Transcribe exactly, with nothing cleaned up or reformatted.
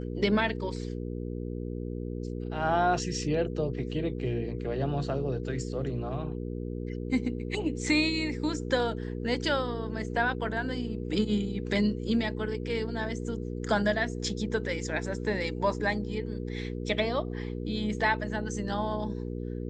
de Marcos. Ah, sí, cierto, que quiere que, que vayamos a algo de Toy Story, ¿no? Sí, justo. De hecho, me estaba acordando y, y, pen- y me acordé que una vez tú, cuando eras chiquito, te disfrazaste de Buzz Lightyear, creo, y estaba pensando si no.